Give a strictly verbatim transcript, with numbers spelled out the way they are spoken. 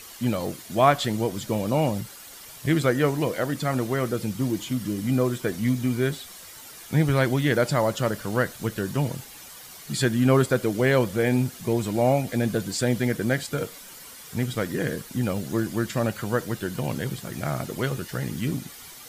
you know, watching what was going on. He was like, yo, look, every time the whale doesn't do what you do, you notice that you do this? And he was like, well, yeah, that's how I try to correct what they're doing. He said, do you notice that the whale then goes along and then does the same thing at the next step? And he was like, yeah, you know, we're, we're trying to correct what they're doing. They was like, nah, the whales are training you.